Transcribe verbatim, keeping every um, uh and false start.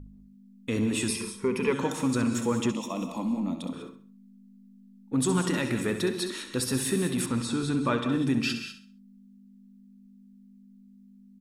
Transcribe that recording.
Ähnliches hörte der Koch von seinem Freund jedoch alle paar Monate. Und so hatte er gewettet, dass der Finne die Französin bald in den Wind schickt.